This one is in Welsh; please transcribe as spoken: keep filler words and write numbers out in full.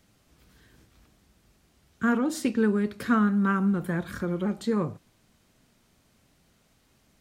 Aros i glywed cân mam y ferch ar y radio.